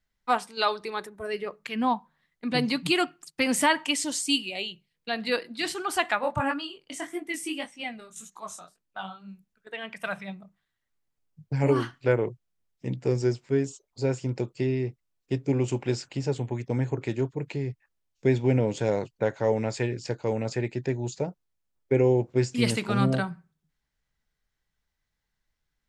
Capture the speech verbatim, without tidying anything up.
la última temporada y yo, que no. En plan, yo quiero pensar que eso sigue ahí. En plan, yo, yo eso no se acabó para mí. Esa gente sigue haciendo sus cosas. En plan, lo que tengan que estar haciendo. Claro, ¡Buah! claro. Entonces, pues, o sea, siento que, que tú lo suples quizás un poquito mejor que yo porque, pues bueno, o sea, te acaba una serie, se acaba una serie que te gusta, pero pues Y tienes estoy con como, otra.